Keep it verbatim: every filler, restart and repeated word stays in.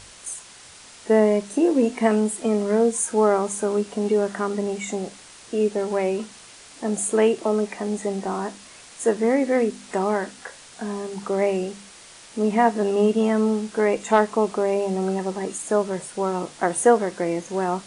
The kiwi comes in rose swirl, so we can do a combination either way. Um, slate only comes in dot. It's a very, very dark um, gray. We have a medium gray, charcoal gray, and then we have a light silver swirl, or silver gray as well.